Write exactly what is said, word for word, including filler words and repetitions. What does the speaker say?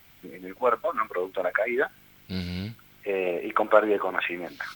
en el cuerpo, ¿no? Producto de la caída, uh-huh. eh, y con pérdida de conocimiento.